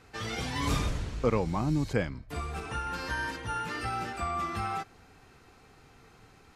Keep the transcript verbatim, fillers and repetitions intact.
Romano Tem.